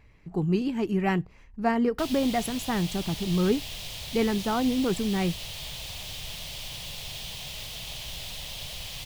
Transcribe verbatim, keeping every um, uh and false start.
của Mỹ hay Iran và liệu các bên đã sẵn sàng cho thỏa thuận mới. Để làm rõ những nội dung này,